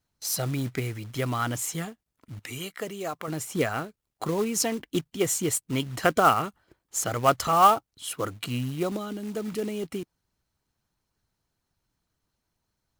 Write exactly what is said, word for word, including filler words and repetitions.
समीपे विद्यमानस्य बेकरीआपणस्य क्रोयिसन्ट् इत्यस्य स्निग्धता सर्वथा स्वर्गीयमानन्दं जनयति।